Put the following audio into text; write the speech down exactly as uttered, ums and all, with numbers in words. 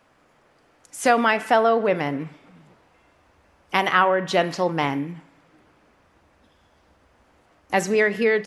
So, my fellow women and our gentlemen, as we are here